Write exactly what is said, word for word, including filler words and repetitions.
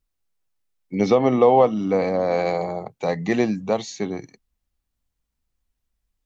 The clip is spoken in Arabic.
النظام اللي هو ال- تأجيل الدرس